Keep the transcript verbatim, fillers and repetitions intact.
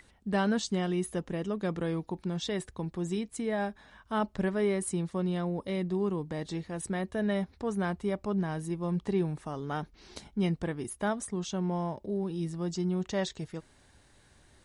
Današnja lista predloga broji ukupno šest kompozicija, a prva je simfonija u E-duru Bedžiha Smetane, poznatija pod nazivom Triumfalna. Njen prvi stav slušamo u izvođenju češke filharmonije.